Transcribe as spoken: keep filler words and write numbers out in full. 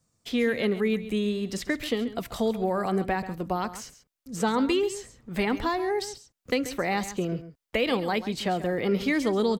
Hear and read the description of Cold War on the back of the box. Zombies? Vampires? Thanks for asking. They don't like each other, and here's a little